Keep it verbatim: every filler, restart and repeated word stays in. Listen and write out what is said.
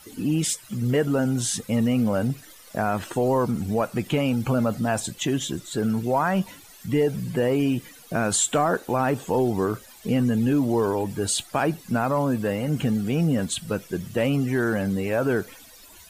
East Midlands in England uh, for what became Plymouth, Massachusetts. And why did they uh, start life over in the New World, despite not only the inconvenience, but the danger and the other